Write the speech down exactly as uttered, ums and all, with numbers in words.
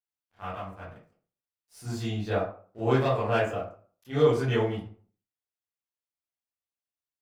他当三垒。私心一下，我会放淘汰赛，因为我是牛迷。